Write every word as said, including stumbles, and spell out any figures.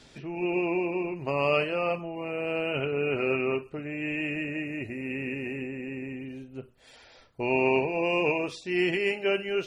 To my am well pleased. Oh, sing a new